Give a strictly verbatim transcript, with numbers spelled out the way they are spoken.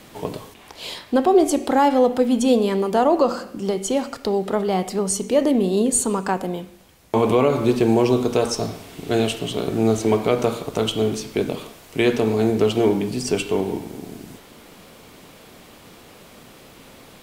Напомните правила поведения на дорогах для тех, кто управляет велосипедами и самокатами. Во дворах детям можно кататься, конечно же, на самокатах, а также на велосипедах. При этом они должны убедиться, что